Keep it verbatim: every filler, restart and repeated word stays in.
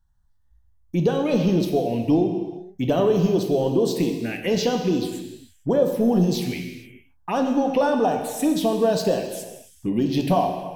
Idanre Hills for Ondo. Idanre Hills for Ondo State na ancient place wey full history, and you go climb like six hundred steps to reach the top.